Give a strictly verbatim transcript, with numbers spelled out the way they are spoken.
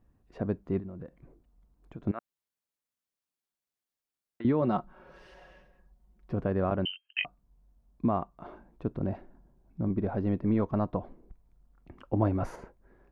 喋っているので、ちょっとなような状態ではあるんですが、まあちょっとねのんびり始めてみようかなと思います。